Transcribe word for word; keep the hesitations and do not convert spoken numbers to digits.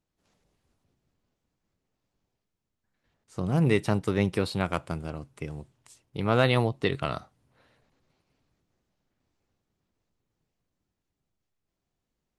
そう、なんでちゃんと勉強しなかったんだろうって思って、未だに思ってるかな。